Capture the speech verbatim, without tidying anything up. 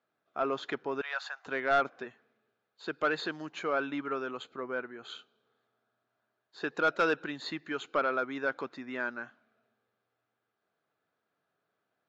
a los que podrías entregarte se parece mucho al libro de los Proverbios. Se trata de principios para la vida cotidiana.